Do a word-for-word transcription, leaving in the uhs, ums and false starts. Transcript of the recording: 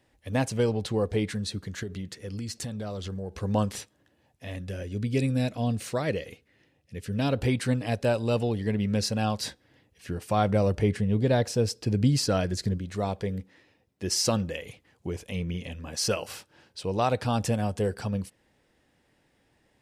And that's available to our patrons who contribute at least ten dollars or more per month. And uh, you'll be getting that on Friday. And if you're not a patron at that level, you're going to be missing out. If you're a five dollars patron, you'll get access to the B-side that's going to be dropping this Sunday with Amy and myself. So a lot of content out there coming.